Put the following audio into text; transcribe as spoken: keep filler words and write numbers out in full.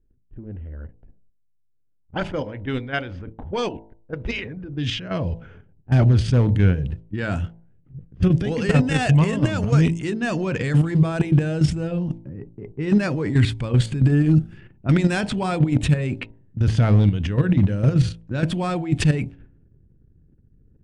to inherit. I felt like doing that as the quote at the end of the show. That was so good. Yeah. So think well, about isn't that, mom. Isn't that what, I mean, isn't that what everybody does, though? Isn't that what you're supposed to do? I mean, that's why we take... The silent majority does. That's why we take...